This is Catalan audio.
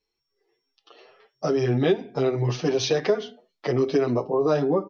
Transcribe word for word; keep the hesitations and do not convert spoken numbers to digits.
Evidentment, en atmosferes seques, que no tenen vapor d'aigua,